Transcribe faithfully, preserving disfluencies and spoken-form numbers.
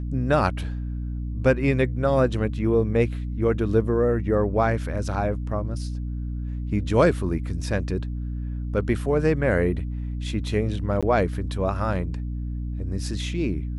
not, but in acknowledgment you will make your deliverer your wife as I have promised?" He joyfully consented, but before they married, she changed my wife into a hind, and this is she